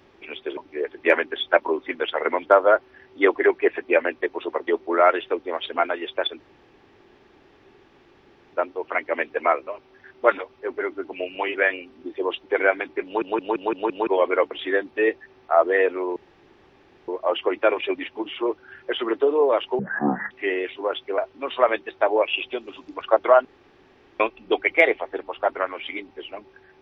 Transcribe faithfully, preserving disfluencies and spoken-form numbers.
en este sentido, efectivamente se está produciendo esa remontada, y yo creo que efectivamente pues el Partido Popular esta última semana ya está sentando francamente mal, ¿no? Bueno, eu creo que como moi ben dice vostede, realmente moi, moi, moi, moi, moi, moi a ver ao presidente, a ver a escoitar o seu discurso, e sobre todo as cousas que subas que non solamente esta boa xestión dos últimos catro anos, do que quere facer pos catro anos seguintes, non?